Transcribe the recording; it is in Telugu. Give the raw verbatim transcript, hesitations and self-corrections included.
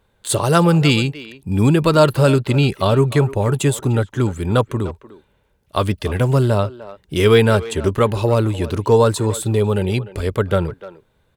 చాలా మంది నూనె పదార్థాలు తిని ఆరోగ్యం పాడు చేసుకున్నట్లు విన్నప్పుడు, అవి తినడం వల్ల ఏవైనా చెడు ప్రభావాలు ఎదుర్కోవాల్సి వస్తుందేమోనని భయపడ్డాను.